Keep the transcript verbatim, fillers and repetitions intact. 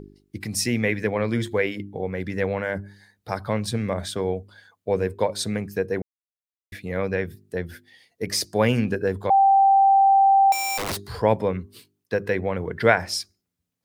you can see maybe they want to lose weight, or maybe they want to pack on some muscle, or they've got something that they, you know, they've they've explained that they've got this problem that they want to address.